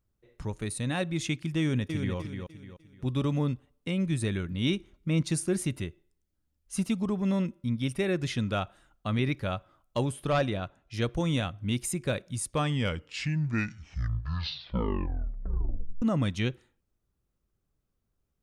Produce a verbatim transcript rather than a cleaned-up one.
profesyonel bir şekilde yönetiliyor. Bu durumun en güzel örneği Manchester City. City grubunun İngiltere dışında Amerika, Avustralya, Japonya, Meksika, İspanya, Çin ve Hindistan. Bunun amacı